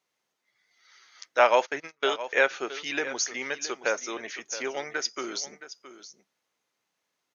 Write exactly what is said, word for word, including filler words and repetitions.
Daraufhin wird er für viele Muslime zur Personifizierung des Bösen.